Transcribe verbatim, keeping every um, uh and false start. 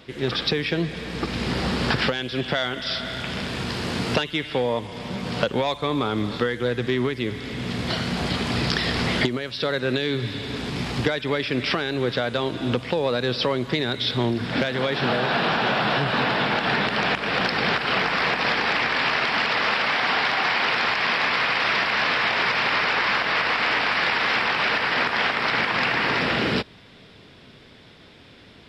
Institution, friends and parents, thank you for that welcome. I'm very glad to be with you. You may have started a new graduation trend, which I don't deplore, that is throwing peanuts on graduation day.